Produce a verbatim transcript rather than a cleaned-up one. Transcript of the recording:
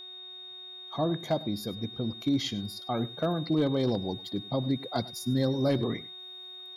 Hard copies of the publications are currently available to the public at Snell Library.